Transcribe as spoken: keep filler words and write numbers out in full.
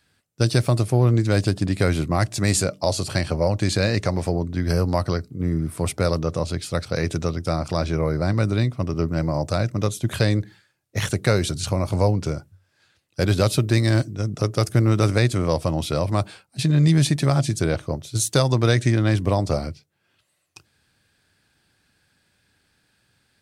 Dat je van tevoren niet weet dat je die keuzes maakt. Tenminste, als het geen gewoonte is. Hè. Ik kan bijvoorbeeld natuurlijk heel makkelijk nu voorspellen dat als ik straks ga eten, dat ik daar een glaasje rode wijn bij drink. Want dat doe ik helemaal altijd. Maar dat is natuurlijk geen echte keuze. Het is gewoon een gewoonte. Hè, dus dat soort dingen, dat, dat, dat, kunnen we, dat weten we wel van onszelf. Maar als je in een nieuwe situatie terechtkomt. Stel, er breekt hier ineens brand uit.